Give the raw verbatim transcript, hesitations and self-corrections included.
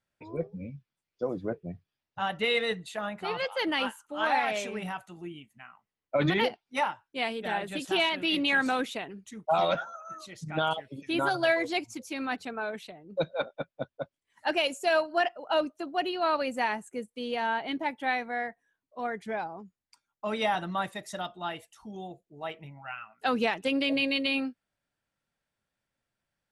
He's with me. He's always with me. Uh, David Scheinkampf. David's a nice boy. I, I actually have to leave now. Oh, do you? Yeah. Yeah, he yeah, does. He can't to, be near just, emotion. Too oh, it's just not, he's he's not allergic to too much emotion. Okay, so what? Oh, the, what do you always ask? Is the uh, impact driver or drill? Oh yeah, the My Fix It Up Life tool lightning round. Oh yeah, ding ding ding ding ding.